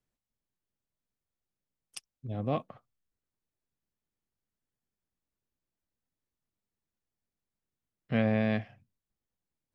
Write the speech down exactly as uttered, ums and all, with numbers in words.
やば。え